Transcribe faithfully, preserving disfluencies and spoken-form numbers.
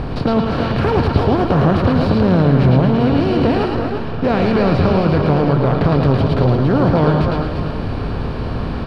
So, I was told the husband's something I'm enjoying. Maybe, yeah, emails hello at nick the homework dot com. Tell us what's going in your heart.